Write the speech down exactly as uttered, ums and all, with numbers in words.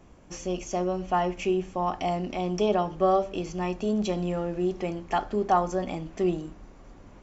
six seven five three four M and date of birth is nineteen January two thousand and three